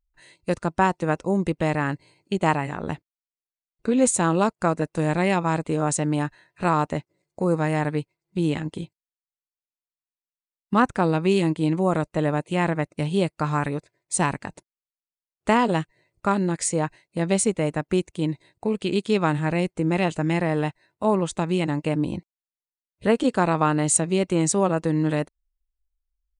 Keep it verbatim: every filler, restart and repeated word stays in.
jotka päättyvät umpiperään itärajalle. Kylissä on lakkautettuja rajavartioasemia Raate, Kuivajärvi, Viianki. Matkalla Viiankiin vuorottelevat järvet ja hiekkaharjut, särkät. Täällä kannaksia ja vesiteitä pitkin kulki ikivanha reitti mereltä merelle Oulusta Vienankemiin. Rekikaravaaneissa vietiin suolatynnyreet